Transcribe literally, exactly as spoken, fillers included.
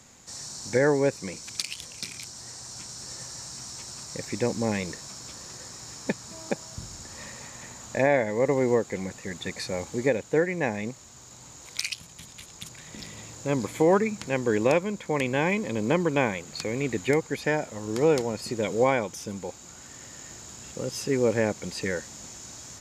Bear with me, if you don't mind. Alright, what are we working with here, Jigsaw? We got a thirty-nine, number forty, number eleven, twenty-nine, and a number nine. So we need the Joker's hat, or we really want to see that wild symbol. So let's see what happens here.